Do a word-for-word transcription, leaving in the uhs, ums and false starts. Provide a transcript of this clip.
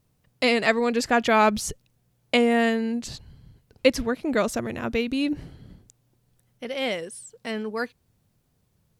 and everyone just got jobs, and it's working girl summer now, baby. It is. And work